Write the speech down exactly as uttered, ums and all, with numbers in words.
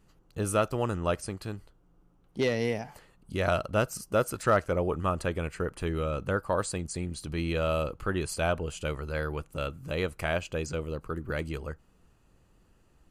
Is that the one in Lexington? Yeah, yeah. Yeah, that's that's a track that I wouldn't mind taking a trip to. Uh, their car scene seems to be uh, pretty established over there. With uh, they have cash days over there pretty regular.